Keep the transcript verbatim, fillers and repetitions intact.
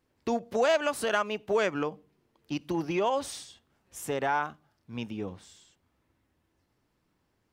Tu pueblo será mi pueblo y tu Dios será mi Dios.